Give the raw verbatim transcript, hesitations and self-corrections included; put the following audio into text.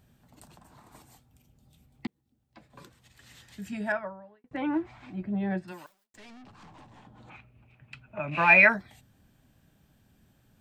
If you have a rolly thing, you can use the rolly thing, uh, briar.